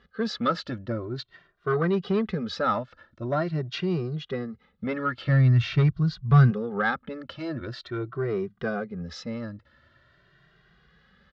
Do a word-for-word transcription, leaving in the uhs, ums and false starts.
Chris must have dozed, for when he came to himself, the light had changed, and men were carrying a shapeless bundle wrapped in canvas to a grave dug in the sand.